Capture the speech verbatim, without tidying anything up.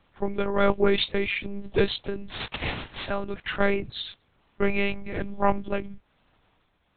From the railway station distance, sound of trains, ringing and rumbling.